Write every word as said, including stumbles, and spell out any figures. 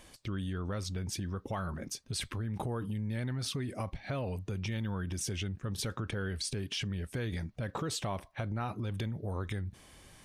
three-year residency requirements. The Supreme Court unanimously upheld the January decision from Secretary of State Shemia Fagan that Christoph had not lived in Oregon